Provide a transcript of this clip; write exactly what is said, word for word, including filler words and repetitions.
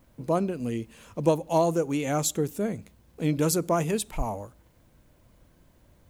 abundantly above all that we ask or think. And he does it by his power.